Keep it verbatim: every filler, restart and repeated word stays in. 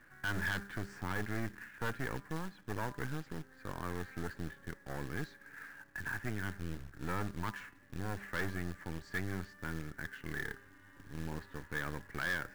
and had to side read thirty operas without rehearsal, so I was listening to all this, and I think I've learned much more phrasing from singers than actually most of the other players.